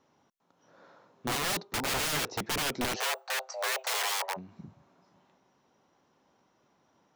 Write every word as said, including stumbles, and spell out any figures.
Ну вот, погуляла, теперь вот лежат тут в этой рядом.